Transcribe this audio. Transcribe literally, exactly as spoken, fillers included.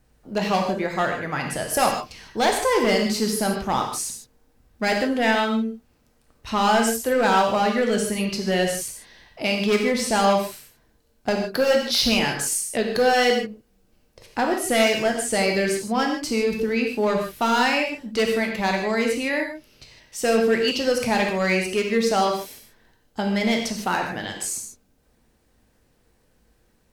the health of your heart and your mindset. So let's dive into some prompts. Write them down, pause throughout while you're listening to this, and give yourself a good chance, a good, I would say, let's say there's one, two, three, four, five different categories here. So for each of those categories, give yourself a minute to five minutes.